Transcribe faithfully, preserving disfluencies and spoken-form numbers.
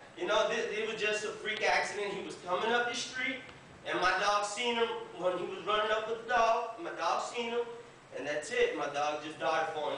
You know, this, it was just a freak accident. He was coming up the street, and my dog seen him when he was running up with the dog. My dog seen him, and that's it. My dog just died for him.